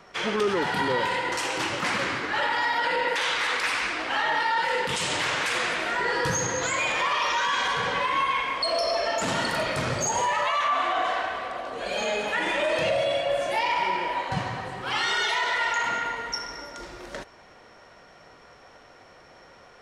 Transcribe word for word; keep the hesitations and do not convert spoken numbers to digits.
pour le lot.